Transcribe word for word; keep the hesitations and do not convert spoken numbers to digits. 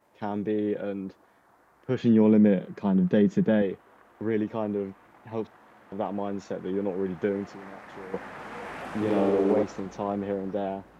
can be, and pushing your limit kind of day to day really kind of helps that mindset that you're not really doing too much, or you know, wasting time here and there.